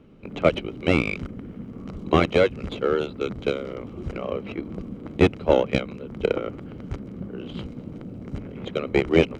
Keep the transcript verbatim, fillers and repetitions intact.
in touch with me. My judgment, sir, is that, uh, you know, if you did call him, that uh, there's, he's going to be reasonable.